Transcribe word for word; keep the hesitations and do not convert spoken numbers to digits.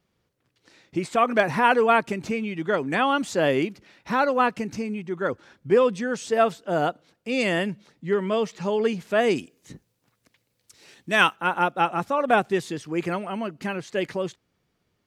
He's talking about how do I continue to grow. Now I'm saved. How do I continue to grow? Build yourselves up in your most holy faith. Now, I, I, I thought about this this week, and I'm, I'm going to kind of stay close